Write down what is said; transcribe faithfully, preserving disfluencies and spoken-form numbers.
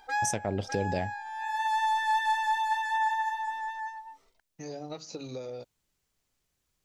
حاسك على الاختيار ده يعني. هي نفس ال